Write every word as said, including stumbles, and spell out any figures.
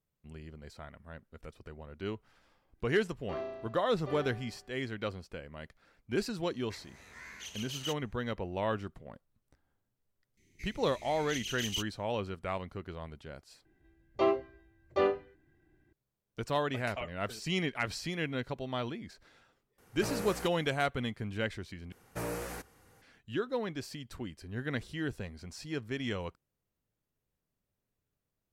leave and they sign him, right? If that's what they want to do. But here's the point. Regardless of whether he stays or doesn't stay, Mike, this is what you'll see. And this is going to bring up a larger point. People are already trading Breece Hall as if Dalvin Cook is on the Jets. That's already happening. I've seen it. I've seen it in a couple of my leagues. This is what's going to happen in conjecture season. You're going to see tweets and you're going to hear things and see a video